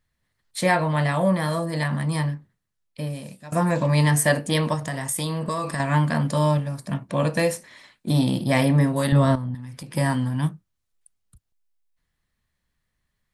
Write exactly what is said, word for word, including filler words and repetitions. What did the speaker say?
Llega como a la una, dos de la mañana. Eh, capaz me conviene hacer tiempo hasta las cinco que arrancan todos los transportes y, y ahí me vuelvo a donde me estoy quedando, ¿no?